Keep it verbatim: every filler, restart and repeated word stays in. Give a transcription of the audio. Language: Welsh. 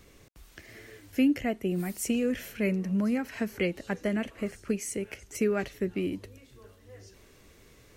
Fi'n credu mai ti yw'r ffrind mwyaf hyfryd a dyna'r peth pwysig ti werth y byd.